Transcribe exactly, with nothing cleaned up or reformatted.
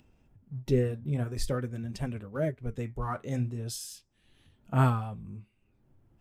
did, you know, they started the Nintendo Direct, but they brought in this, um,